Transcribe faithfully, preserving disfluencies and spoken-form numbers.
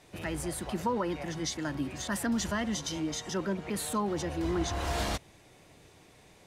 Faz isso que voa entre os desfiladeiros. Passamos vários dias jogando pessoas de aviões.